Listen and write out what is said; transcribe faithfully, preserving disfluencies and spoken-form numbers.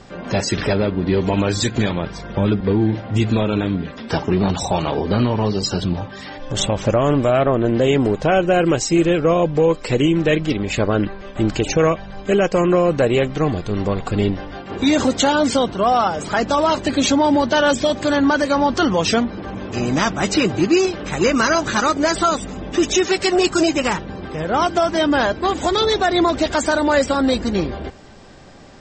دستگیرکرده بود یا با مسجد می آمد، غالب به او دید ما را نمی‌بینید. تقریبا خانواده ناراض است از ما. مسافران و راننده موتر در مسیر را با کریم درگیر می شوند. این که چرا علت آن را در یک درام دنبال کنین. یه خود چند ساعت راه است، خیلی تا وقتی که شما موتر استاد کنین من دیگه معطل باشم. نه بچه بیبی کله منم خراب نساز. تو چی فکر میکنی دیگه؟ که را دادمت گفت خونه میبریم و که قصر ما احسان میکنی.